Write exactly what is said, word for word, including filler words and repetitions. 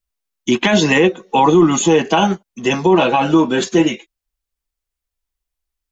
Ikasleek ordu luzeetan denbora galdu besterik.